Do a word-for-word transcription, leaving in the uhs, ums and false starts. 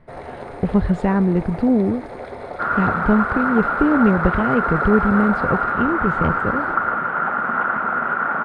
of een gezamenlijk doel, ja, dan kun je veel meer bereiken door die mensen ook in te zetten